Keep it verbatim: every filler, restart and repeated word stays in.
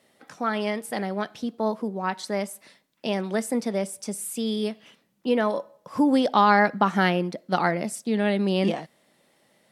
clients and I want people who watch this and listen to this to see, you know, who we are behind the artist. You know what I mean? Yeah.